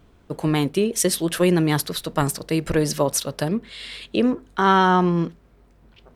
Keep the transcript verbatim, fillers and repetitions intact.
документи се случва и на място в стопанствата и производствата им. А,